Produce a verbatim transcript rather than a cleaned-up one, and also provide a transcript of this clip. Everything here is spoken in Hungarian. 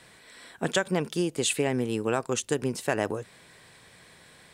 A csaknem két és fél millió lakos több mint fele volt